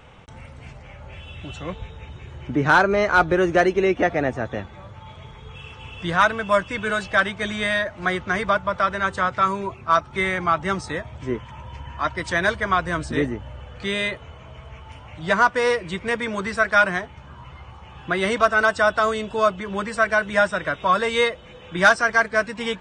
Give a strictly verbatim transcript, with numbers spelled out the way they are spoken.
पूछो। बिहार में आप बेरोजगारी के लिए क्या कहना चाहते हैं? बिहार में बढ़ती बेरोजगारी के लिए मैं इतना ही बात बता देना चाहता हूँ आपके माध्यम से जी, आपके चैनल के माध्यम से जी जी। कि यहाँ पे जितने भी मोदी सरकार हैं, मैं यही बताना चाहता हूँ इनको, मोदी सरकार बिहार सरकार, पहले ये बिहार सरकार कहती थी कि